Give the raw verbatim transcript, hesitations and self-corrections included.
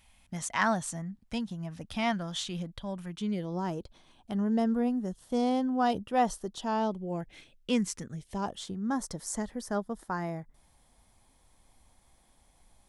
Miss Allison, thinking of the candle she had told Virginia to light, and remembering the thin white dress the child wore, instantly thought she must have set herself afire.